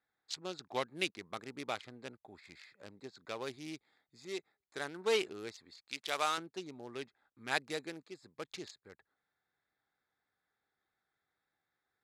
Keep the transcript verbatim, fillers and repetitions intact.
منٛز گۄڈٕنِکۍ مغربی باشندن کوٗشش، أمۍ دِژ گوٲہی زِ ترٛٮ۪نوَے ٲسۍ وِسکی چٮ۪وان تہٕ یِمو لٔج میک گیگن کِس بٔٹھِس پٮ۪ٹھ